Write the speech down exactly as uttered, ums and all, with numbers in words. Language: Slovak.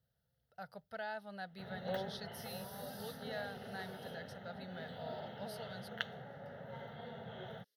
ako právo na bývanie, že všetci ľudia, najmä teda, ak sa bavíme o, o Slovensku,